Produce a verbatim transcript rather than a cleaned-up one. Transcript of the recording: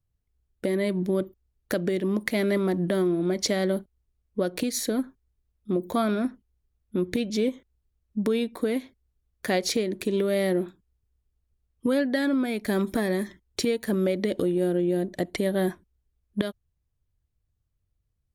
bene but kabedo mukene madongo macalo Wakiso, Mukono, Mpigi, Buikwe kacel ki Lwero. Wel dano ma i Kampala tye ka medde oyotoyot atika dok